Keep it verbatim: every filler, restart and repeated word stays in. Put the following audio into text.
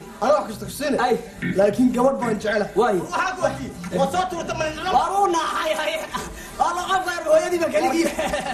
أنا أحكي السنة أي لكن قبل ما نجعله واي واحد وحدي وصوت وتمن وارونا هاي هاي الله غفر ويدي بكلي